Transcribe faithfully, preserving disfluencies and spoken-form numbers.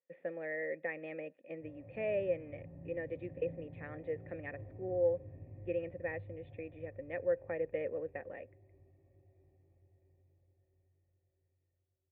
a similar dynamic in the U K? And, you know, did you face any challenges coming out of school, getting into the fashion industry? Did you have to network quite a bit? What was that like?